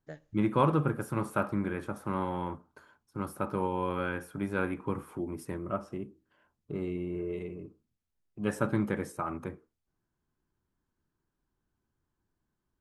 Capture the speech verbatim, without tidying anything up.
Mi ricordo perché sono stato in Grecia, sono, sono stato eh, sull'isola di Corfù, mi sembra, sì, e- ed è stato interessante.